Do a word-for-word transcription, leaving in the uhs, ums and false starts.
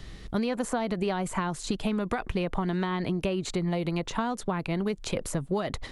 On the other side of the ice house, she came abruptly upon a man engaged in loading a child's wagon with chips of wood.